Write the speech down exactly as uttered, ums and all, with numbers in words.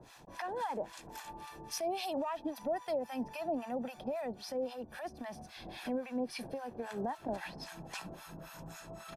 God! Say you hate Washington's birthday or Thanksgiving and nobody cares. But say you hate Christmas and everybody makes you feel like you're a leper or something.